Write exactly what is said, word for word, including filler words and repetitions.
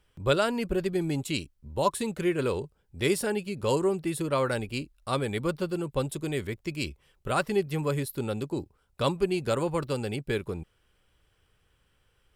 బలాన్ని ప్రతిబింబించి, బాక్సింగ్ క్రీడలో దేశానికి గౌరవం తీసుకురావడానికి ఆమె నిబద్ధతను పంచుకునే వ్యక్తికి ప్రాతినిధ్యం వహిస్తున్నందుకు కంపెనీ గర్వపడుతోందని పేర్కొంది.